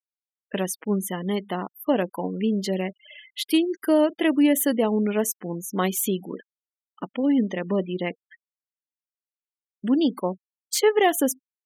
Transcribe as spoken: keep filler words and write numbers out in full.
răspunse Aneta, fără convingere, știind că trebuie să dea un răspuns mai sigur. Apoi întrebă direct. Bunico, ce vrea să